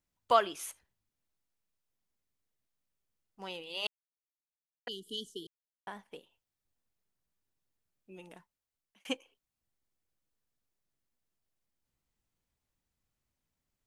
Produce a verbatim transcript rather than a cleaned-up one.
Polis. Muy bien. Difícil. Fácil. Venga.